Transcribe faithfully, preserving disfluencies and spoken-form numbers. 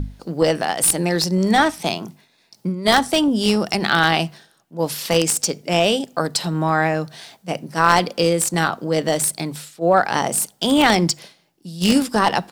with us. And there's nothing, nothing you and I will face today or tomorrow that God is not with us and for us. And you've got a